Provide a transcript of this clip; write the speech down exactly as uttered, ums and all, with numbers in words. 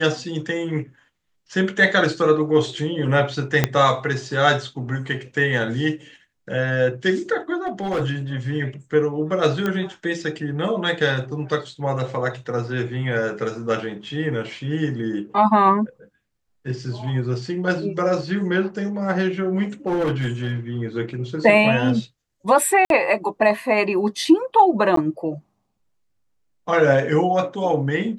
assim, tem sempre tem aquela história do gostinho, né? Para você tentar apreciar, descobrir o que que tem ali. É, tem muita coisa boa de, de vinho. Pelo o Brasil a gente pensa que não, né? Que é, todo mundo está acostumado a falar que trazer vinho é trazer da Argentina, Chile, Aham. esses vinhos assim, mas o Brasil mesmo tem uma região muito boa de, de vinhos aqui. Não sei se você Tem. conhece. Você é, prefere o tinto ou o branco? Olha, eu atualmente